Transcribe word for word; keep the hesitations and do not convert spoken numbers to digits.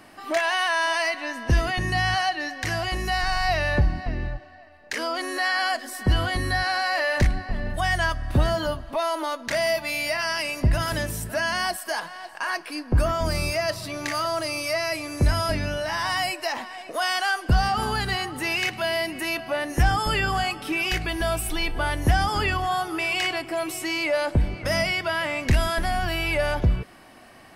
Right, just do it now, just do it now, yeah. Do it now, just do it now, yeah. When I pull up on my baby, I ain't gonna stop, stop. I keep going, yeah, she moaning, yeah, you know you like that. When I'm going in deeper and deeper, know you ain't keeping no sleep. I know you want me to come see ya, babe, I ain't gonna leave ya.